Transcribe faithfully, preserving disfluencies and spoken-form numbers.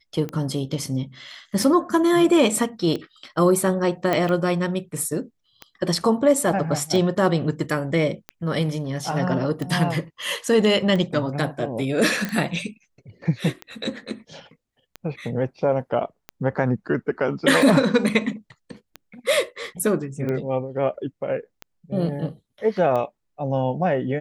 っていう感じですね。でその兼ね合いで、さっき葵さんが言ったエアロダイナミックス、私コンプレッサーとかスチームタービン打ってたんで、のエンジニアしながら打ってたんで、それで何か分かったっていう。はい。確かにめっちゃなんかメカニックって感じのね、そうですよね。ワードがいっぱい。うんうん、え、じゃあ、あの、前、ユ